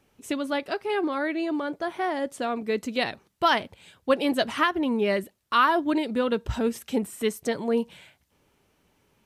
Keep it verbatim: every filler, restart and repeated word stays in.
So it was like, okay, I'm already a month ahead, so I'm good to go. But what ends up happening is I wouldn't be able to post consistently